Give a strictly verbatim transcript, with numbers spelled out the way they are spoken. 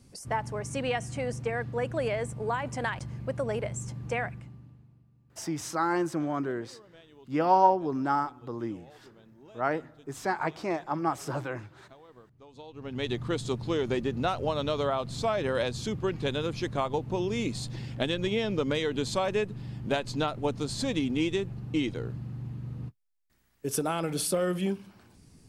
That's where C B S two's Derek Blakely is live tonight with the latest. Derek. See signs and wonders y'all will not believe, right? It's, I can't, I'm not Southern. However, those aldermen made it crystal clear they did not want another outsider as superintendent of Chicago police. And in the end, the mayor decided that's not what the city needed either. It's an honor to serve you.